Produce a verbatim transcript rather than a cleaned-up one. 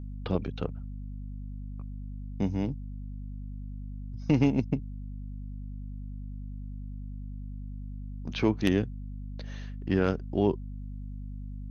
Tabii tabii. Hı hı. Çok iyi. Ya o